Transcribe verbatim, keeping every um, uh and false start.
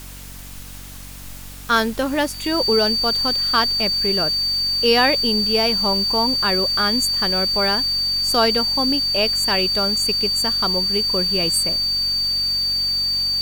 আন্তঃৰাষ্ট্ৰীয় উৰণপথত সাত এপ্ৰিলত এয়াৰ ইণ্ডিয়াই হংকং আৰু আন স্থানৰ পৰা ছয় দশমিক এক চাৰি টন চিকিৎসা সামগ্ৰী কঢ়িয়াইছে।